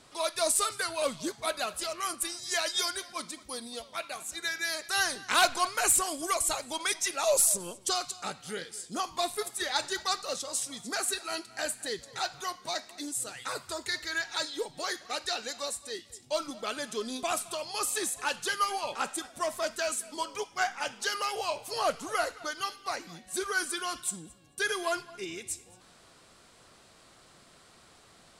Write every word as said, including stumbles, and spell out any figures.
ọjọ́ Sunday wa ò yí padà tí Ọlọ́run ti yí ayé onípòjìpò ènìyàn padà sí rere. ten aago mẹ́sàn-án òwúrọ̀ sí aago méjìlá ọ̀sán. Church address number fifty Ajigbatoso street Mercyland estate Addo park inside Aton kékeré Ayọ̀bọ̀ Ìpájà Lagos state. Olùgbàlejò ni Pastor Moses Ajẹ́lọ́wọ̀ àti Prophetess Modúpẹ́ Ajẹ́lọ́wọ̀. Fún àdúrà ẹ pè nọ́mbà yìí zero zero two three one eight